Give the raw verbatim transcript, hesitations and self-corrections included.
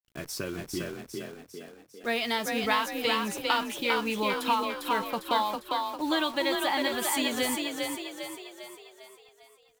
at seven p m Right, and as right, we wrap as we things wrap up things here, up we will here, talk, we will talk for football, football a little bit at the end of the season.